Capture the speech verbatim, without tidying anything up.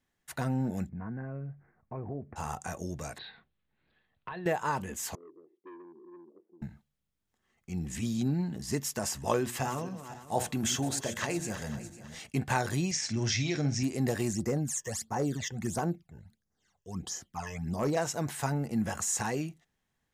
Wolfgang und Nannerl Europa erobert. Alle Adelshäuser. In Wien sitzt das Wolferl auf dem Schoß der Kaiserin. In Paris logieren sie in der Residenz des bayerischen Gesandten. Und beim Neujahrsempfang in Versailles